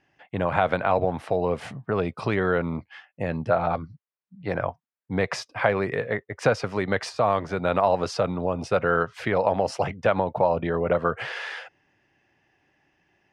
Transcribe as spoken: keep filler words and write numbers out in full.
you know, have an album full of really clear and, and um, you know, mixed, highly, excessively mixed songs, and then all of a sudden ones that are feel almost like demo quality or whatever.